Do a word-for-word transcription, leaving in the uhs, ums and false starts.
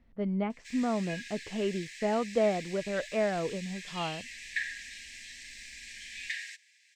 The next moment, Akadi fell dead with her arrow in his heart.